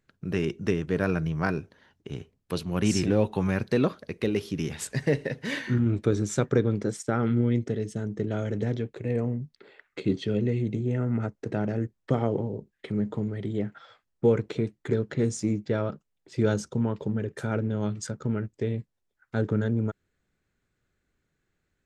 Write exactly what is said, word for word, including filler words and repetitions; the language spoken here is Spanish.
de, de ver al animal eh, pues morir y Sí. luego comértelo, eh, ¿qué elegirías? Mm, Pues esta pregunta está muy interesante. La verdad, yo creo que yo elegiría matar al pavo que me comería, porque creo que si ya, si vas como a comer carne o vas a comerte algún animal,